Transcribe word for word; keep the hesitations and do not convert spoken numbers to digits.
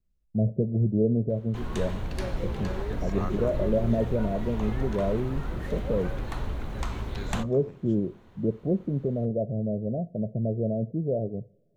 mas que a gordura nos órgãos internos. Assim, a gordura ela é armazenada em alguns lugares estratégicos. Você, depois que não tem mais lugar para armazenar, começa a armazenar entre os órgãos.